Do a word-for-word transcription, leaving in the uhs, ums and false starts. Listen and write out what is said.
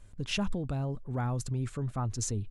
The chapel bell roused me from fantasy.